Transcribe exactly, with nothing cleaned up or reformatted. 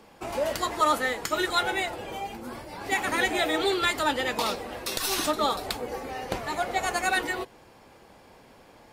কত বড় আছে সবলি কর আমি টাকা থাকলে কি আমি মন নাই তো বানছে এখন ছোট এখন টাকা থাকা বানছে